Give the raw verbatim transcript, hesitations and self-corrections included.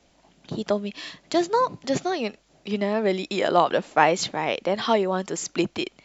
he told me just now just now you you never really eat a lot of the fries right then how you want to split it